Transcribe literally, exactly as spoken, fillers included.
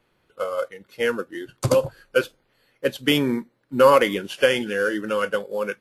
uh, in camera views. Well, that's, it's being naughty and staying there, even though I don't want it